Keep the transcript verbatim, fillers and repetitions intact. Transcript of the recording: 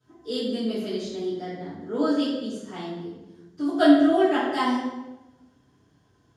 एक दिन में फिनिश नहीं करना, रोज एक पीस खाएंगे, तो वो कंट्रोल रखता है।